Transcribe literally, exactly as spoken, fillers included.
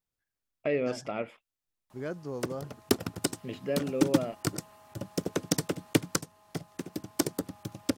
ايوه يا اسطى عارفه. بجد والله. مش ده اللي هو